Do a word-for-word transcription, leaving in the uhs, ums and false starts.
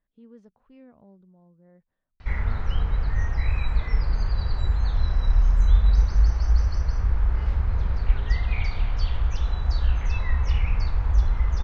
He was a queer old Mulgar.